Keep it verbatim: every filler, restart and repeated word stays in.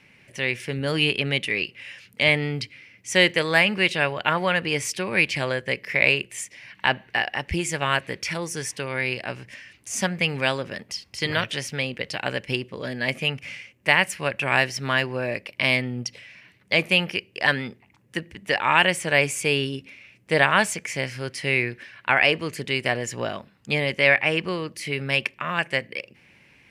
through familiar imagery. And so the language, I, I want to be a storyteller that creates a, a piece of art that tells a story of something relevant to right. not just me, but to other people. And I think that's what drives my work. And I think um, the the artists that I see that are successful too are able to do that as well. You know, they're able to make art that